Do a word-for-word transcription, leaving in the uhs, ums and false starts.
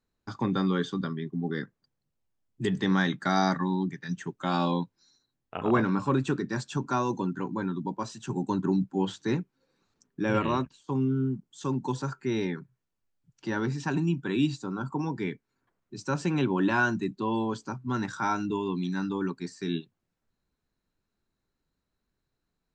Estás contando eso también, como que del tema del carro, que te han chocado, o Ajá. bueno, mejor dicho, que te has chocado contra, bueno, tu papá se chocó contra un poste. La verdad Mm, son, son cosas que, que a veces salen de imprevisto, ¿no? Es como que estás en el volante, todo, estás manejando, dominando lo que es el,